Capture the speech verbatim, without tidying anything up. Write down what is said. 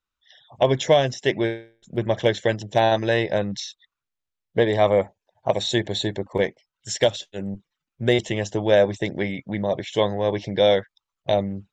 I would try and stick with with my close friends and family, and maybe have a have a super super quick discussion meeting as to where we think we we might be strong and where we can go. Um,